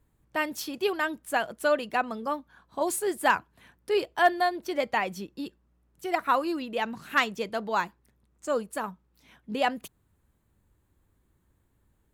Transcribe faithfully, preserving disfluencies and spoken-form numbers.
但市长人昨昨日甲问讲，侯市长对恩恩即个代志，伊即个好友伊连害者都无爱，做伊走，连